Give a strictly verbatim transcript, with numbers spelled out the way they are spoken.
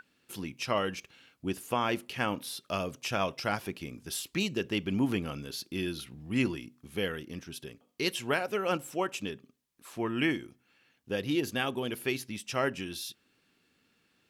charged with five counts of child trafficking. The speed that they've been moving on this is really very interesting. It's rather unfortunate for Liu that he is now going to face these charges